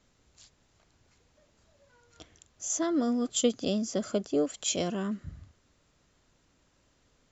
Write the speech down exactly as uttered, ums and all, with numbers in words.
самый лучший день заходил вчера